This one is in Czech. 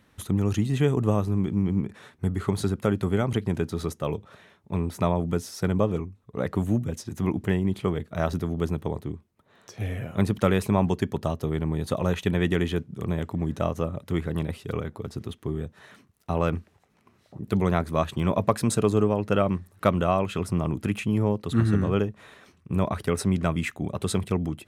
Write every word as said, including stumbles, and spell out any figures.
To mělo říct, že je od vás. My, my, my bychom se zeptali, to vy nám řekněte, co se stalo. On s náma vůbec se nebavil. Jako vůbec. To byl úplně jiný člověk. A já si to vůbec nepamatuju. Oni se ptali, jestli mám boty po tátovi nebo něco, ale ještě nevěděli, že on je jako můj táta. A to bych ani nechtěl, jako ať se to spojuje. Ale to bylo nějak zvláštní. No a pak jsem se rozhodoval teda kam dál. Šel jsem na nutričního, to jsme mm-hmm. se bavili. No a chtěl jsem jít na výšku. A to jsem chtěl buď